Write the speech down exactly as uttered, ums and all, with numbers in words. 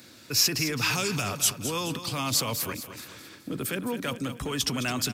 The City of Hobart's world-class offering, with the federal government poised to announce a